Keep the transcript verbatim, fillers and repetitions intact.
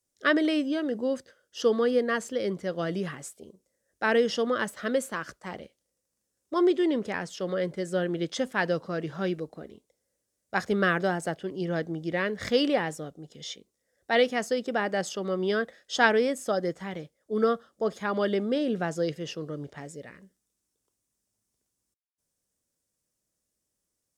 عمه لیدیا می گفت شما یه نسل انتقالی هستین. برای شما از همه سخت تره. ما می دونیم که از شما انتظار میره چه فداکاری هایی بکنین. وقتی مردا ازتون ایراد می گیرن خیلی عذاب می کشین. برای کسایی که بعد از شما میان شرایط ساده تره. اونا با کمال میل وظایفشون رو میپذیرن.